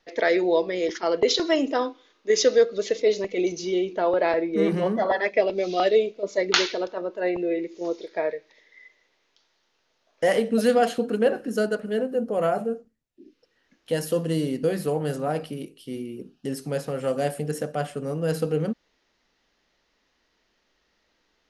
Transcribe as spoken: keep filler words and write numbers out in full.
traiu o homem, ele fala, deixa eu ver então, deixa eu ver o que você fez naquele dia e tal horário. E aí uhum. volta lá naquela memória e consegue ver que ela estava traindo ele com outro cara. É, inclusive, eu acho que o primeiro episódio da primeira temporada, que é sobre dois homens lá, que, que eles começam a jogar e findam se apaixonando, é sobre a mesma